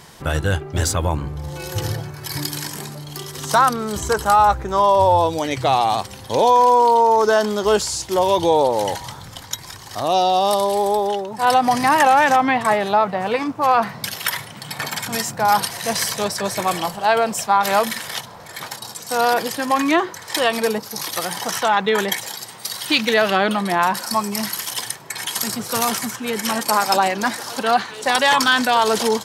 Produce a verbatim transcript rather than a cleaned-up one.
Beide med savannen. Sansetak nå, Monica. Åh, den rusler og går. Åh. Det er mange her i dag. I dag har vi hele avdelingen på når vi skal røsle og så savanner. For det er jo en svær jobb. Så hvis vi er mange, så gjenger det litt fortere. Og så er det jo litt hyggeligere når vi er mange. Så ikke står og sliter med dette her alene. For da ser de gjerne en dag eller to.